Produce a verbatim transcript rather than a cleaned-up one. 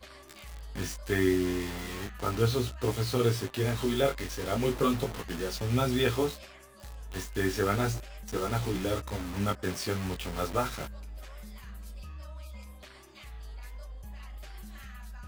este, cuando esos profesores se quieran jubilar, que será muy pronto porque ya son más viejos, este, se van a, se van a jubilar con una pensión mucho más baja.